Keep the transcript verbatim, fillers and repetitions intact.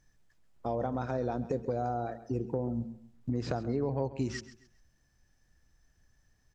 ahora más adelante pueda ir con mis amigos o quizás